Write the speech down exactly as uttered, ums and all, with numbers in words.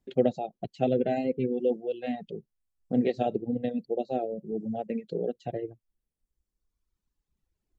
थोड़ा सा अच्छा लग रहा है कि वो लोग बोल रहे हैं, तो उनके साथ घूमने में थोड़ा सा और वो घुमा देंगे तो और अच्छा रहेगा।